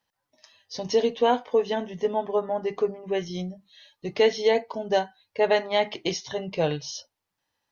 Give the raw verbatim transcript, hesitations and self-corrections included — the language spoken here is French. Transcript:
Son territoire provient du démembrement des communes voisines de Casillac, Condat, Cavagnac et Strenquels.